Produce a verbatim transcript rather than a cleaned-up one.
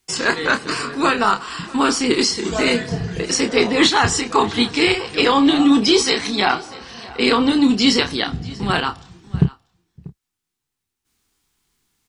Voilà, moi c'était déjà assez compliqué et on ne nous disait rien. Et on ne nous disait rien. Voilà.